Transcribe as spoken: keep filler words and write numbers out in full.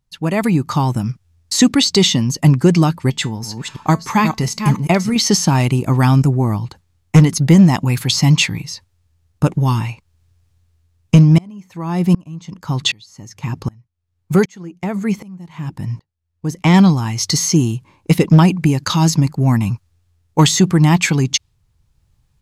whatever you call them, superstitions and good luck rituals are practiced in every society around the world, and it's been that way for centuries. But why? In many thriving ancient cultures, says Kaplan, virtually everything that happened was analyzed to see if it might be a cosmic warning or supernaturally